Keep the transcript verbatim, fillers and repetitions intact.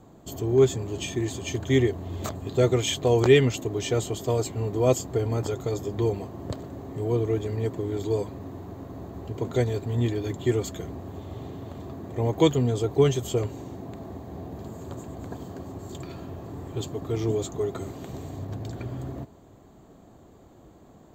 сто восемь за четыреста четыре. И так рассчитал время, чтобы сейчас осталось минут двадцать поймать заказ до дома. И вот вроде мне повезло. Но пока не отменили до Кировска. Промокод у меня закончится. Сейчас покажу во сколько.